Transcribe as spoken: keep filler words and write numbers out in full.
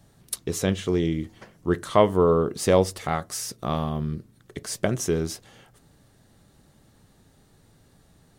essentially recover sales tax um, expenses